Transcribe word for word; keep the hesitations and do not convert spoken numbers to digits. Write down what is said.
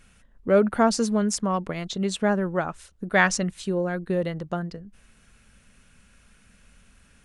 Road crosses one small branch and is rather rough. The grass and fuel are good and abundant.